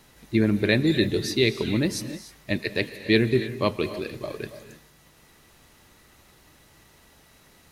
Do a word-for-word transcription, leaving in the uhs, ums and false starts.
even branded the dossier communist and attacked Birdie publicly about it.